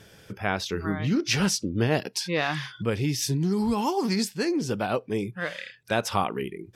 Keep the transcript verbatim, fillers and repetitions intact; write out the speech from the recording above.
the pastor who right. you just met. Yeah. But he knew all these things about me. Right. That's hot reading.